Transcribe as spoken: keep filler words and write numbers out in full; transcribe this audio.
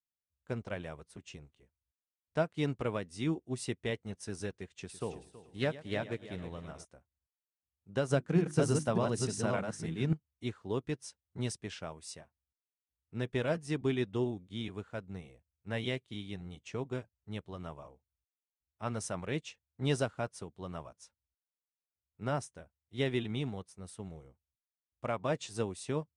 кантраляваць учынкі. Так ён правадзіў усе пятніцы з гэтых часоў, як яга кінула Наста. Да закрыцца заставалася сара хвілін, і хлопец не спяшаўся. Наперадзе былі доўгія выхадныя, на якія ён нічога не планаваў. А насамрэч не захацаў планавацца. Наста, я вельмі моцна сумую. Прабач за ўсё,